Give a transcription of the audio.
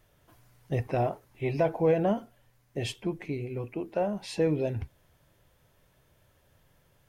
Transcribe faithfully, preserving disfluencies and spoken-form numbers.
Eta hildakoena estuki lotuta zeuden.